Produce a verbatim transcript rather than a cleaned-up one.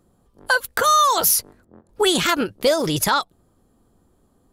Of course! We haven't filled it up